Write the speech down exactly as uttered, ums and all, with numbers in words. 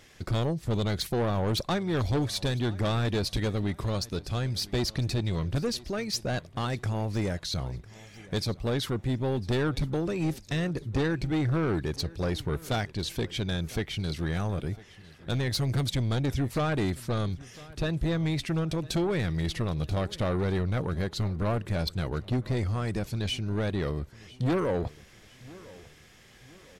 Connell, for the next four hours, I'm your host and your guide as together we cross the time-space continuum to this place that I call the X-Zone. It's a place where people dare to believe and dare to be heard. It's a place where fact is fiction and fiction is reality. And the X-Zone comes to you Monday through Friday from ten p.m. Eastern until two a.m. Eastern on the Talkstar Radio Network, X-Zone Broadcast Network, U K High Definition Radio, Euro